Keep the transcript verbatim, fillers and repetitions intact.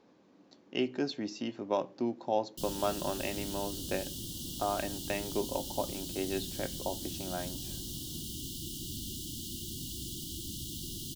Acres receive about two calls per month on animals that are entangled or caught in cages, traps or fishing lines.